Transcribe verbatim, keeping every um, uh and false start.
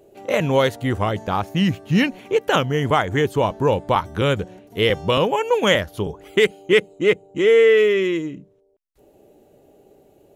É nós que vai estar tá assistindo e também vai ver sua propaganda. É bom ou não é, só?